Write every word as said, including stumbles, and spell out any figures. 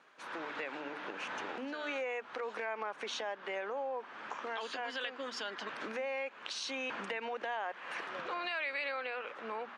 de mult, nu știu. Nu e program afișat deloc. Autobuzele cum sunt? Vechi și demodat. Uneori e bine, uneori nu.